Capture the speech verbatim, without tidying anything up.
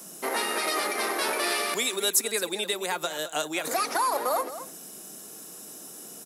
We let's get together. We need to. We have a. Uh, we have.